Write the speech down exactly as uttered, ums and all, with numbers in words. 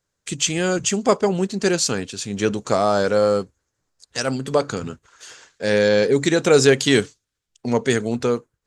que tinha, tinha um papel muito interessante, assim, de educar, era, era muito bacana. É, eu queria trazer aqui uma pergunta